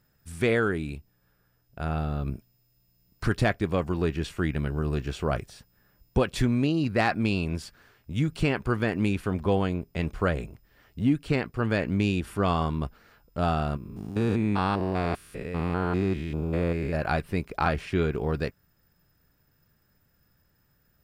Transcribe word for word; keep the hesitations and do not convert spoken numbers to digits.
very um, protective of religious freedom and religious rights. But to me, that means you can't prevent me from going and praying. You can't prevent me from um, that I think I should or that